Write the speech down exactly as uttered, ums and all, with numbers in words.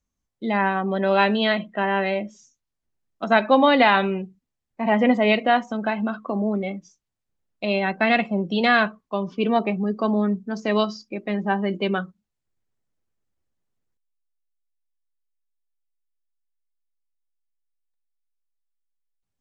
la monogamia es cada vez, o sea, cómo la, mm, las relaciones abiertas son cada vez más comunes. Eh, acá en Argentina confirmo que es muy común. No sé vos qué pensás del tema.